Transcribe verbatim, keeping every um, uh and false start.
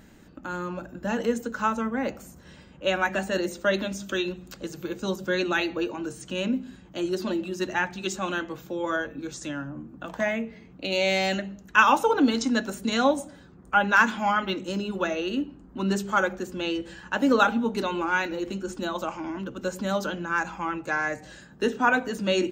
um, that is the CosRX. And like I said, it's fragrance free. It's, it feels very lightweight on the skin, and you just want to use it after your toner, before your serum, okay? And I also want to mention that the snails are not harmed in any way when this product is made. I think a lot of people get online and they think the snails are harmed, but the snails are not harmed, guys. This product is made